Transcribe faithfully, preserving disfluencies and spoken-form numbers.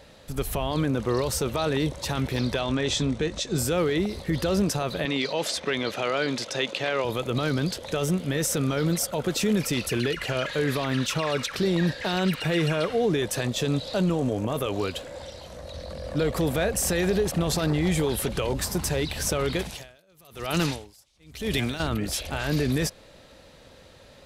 The farm in the Barossa Valley, champion Dalmatian bitch Zoe, who doesn't have any offspring of her own to take care of at the moment, doesn't miss a moment's opportunity to lick her ovine charge clean and pay her all the attention a normal mother would. Local vets say that it's not unusual for dogs to take surrogate care of other animals, including lambs, and in this